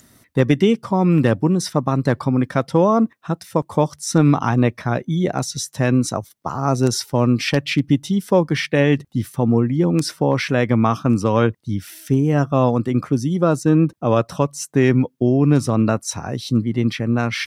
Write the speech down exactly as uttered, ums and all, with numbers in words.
Der B D C O M, der Bundesverband der Kommunikatoren, hat vor kurzem eine K I-Assistenz auf Basis von ChatGPT vorgestellt, die Formulierungsvorschläge machen soll, die fairer und inklusiver sind, aber trotzdem ohne Sonderzeichen wie den Gender